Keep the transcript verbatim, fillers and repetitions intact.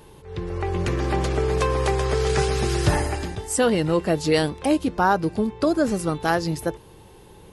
Seu Renault Kadian é equipado com todas as vantagens da